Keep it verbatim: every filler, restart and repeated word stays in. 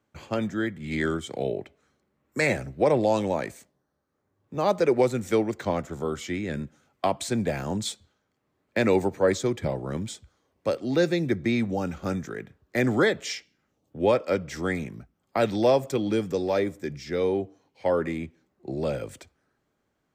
one hundred years old. Man, what a long life. Not that it wasn't filled with controversy and ups and downs and overpriced hotel rooms, but living to be one hundred and rich. What a dream. I'd love to live the life that Joe Hardy lived.